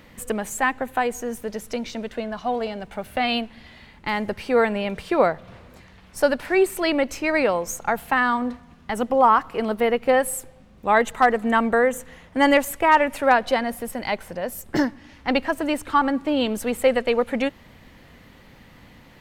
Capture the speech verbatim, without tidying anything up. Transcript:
system of sacrifices, the distinction between the holy and the profane, and the pure and the impure. So the priestly materials are found as a block in Leviticus, large part of Numbers, and then they're scattered throughout Genesis and Exodus. And because of these common themes, we say that they were produced